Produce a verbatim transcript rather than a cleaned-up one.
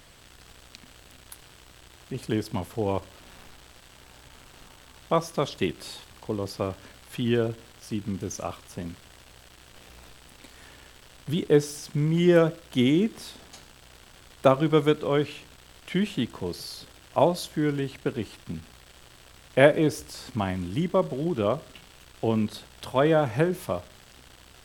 Ich lese mal vor, was da steht. Kolosser vier, sieben bis achtzehn. Wie es mir geht, darüber wird euch Tychikus ausführlich berichten. Er ist mein lieber Bruder und treuer Helfer